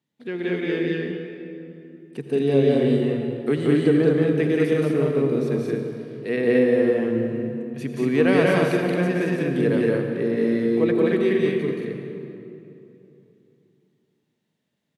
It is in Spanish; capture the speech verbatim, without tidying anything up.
Yo creo que, que estaría bien. Oye, oye también, también te quiero hacer una pregunta entonces. Eh, si pudieras hacer que me entendiera, eh, ¿cuál es el